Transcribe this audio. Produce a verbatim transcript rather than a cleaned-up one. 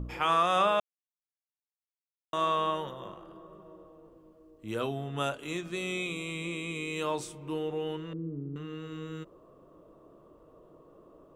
يومئذ يصدر